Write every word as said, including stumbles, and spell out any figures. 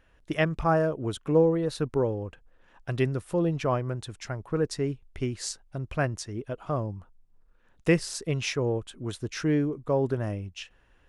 The empire was glorious abroad, and in the full enjoyment of tranquillity, peace, and plenty at home. This, in short, was the true golden age,